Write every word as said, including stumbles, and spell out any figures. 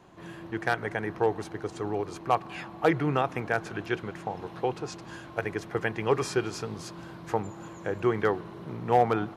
You can't make any progress because the road is blocked. I do not think that's a legitimate form of protest. I think it's preventing other citizens from uh, doing their normal